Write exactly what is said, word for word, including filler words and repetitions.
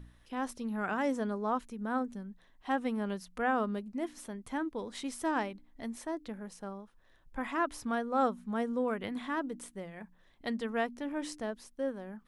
Casting her eyes on a lofty mountain, having on its brow a magnificent temple, she sighed, and said to herself, "Perhaps my love, my lord, inhabits there," and directed her steps thither.